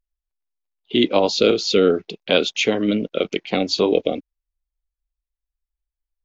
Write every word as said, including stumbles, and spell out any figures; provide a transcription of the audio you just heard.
He also served as chairman of the Council of Ontario.